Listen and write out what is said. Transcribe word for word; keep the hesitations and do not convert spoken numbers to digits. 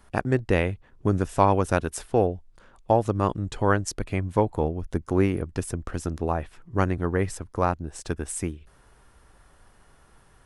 At midday, when the thaw was at its full, all the mountain torrents became vocal with the glee of disimprisoned life, running a race of gladness to the sea.